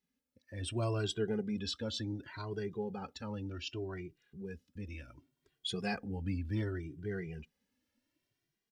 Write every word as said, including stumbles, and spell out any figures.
as well as they're going to be discussing how they go about telling their story with video. So that will be very, very interesting.